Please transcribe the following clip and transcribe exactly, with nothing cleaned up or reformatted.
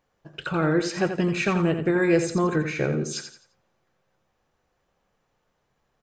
Concept cars have been shown at various motor shows.